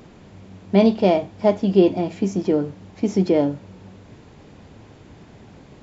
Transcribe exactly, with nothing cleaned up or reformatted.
Manicare Cartigain and Physiogel Physiogel